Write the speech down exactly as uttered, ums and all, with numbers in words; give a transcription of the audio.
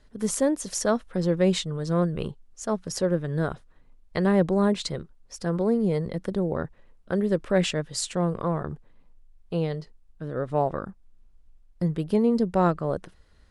But the sense of self-preservation was on me, self-assertive enough, and I obliged him, stumbling in at the door under the pressure of his strong arm and of the revolver, and beginning to boggle at the